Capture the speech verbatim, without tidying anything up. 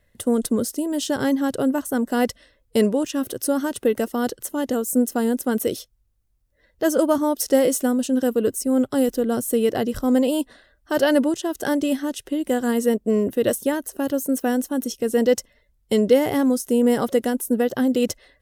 betont muslimische Einheit und Wachsamkeit in Botschaft zur Hadsch-Pilgerfahrt zweitausendzweiundzwanzig. Das Oberhaupt der islamischen Revolution, Ayatollah Sayyid Ali Khamenei, hat eine Botschaft an die Hadsch-Pilgerreisenden für das Jahr zweitausendzweiundzwanzig gesendet, in der er Muslime auf der ganzen Welt einlädt,